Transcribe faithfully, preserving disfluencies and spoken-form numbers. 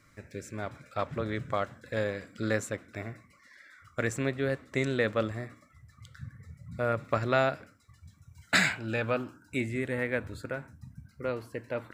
तो इसमें आप आप लोग भी पार्ट ले सकते हैं। और इसमें जो है तीन लेवल हैं। पहला लेवल इजी रहेगा, दूसरा थोड़ा उससे टफ